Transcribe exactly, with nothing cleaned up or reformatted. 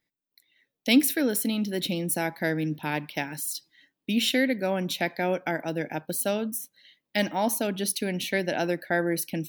Thanks for listening to the Chainsaw Carving Podcast. Be sure to go and check out our other episodes, and also just to ensure that other carvers can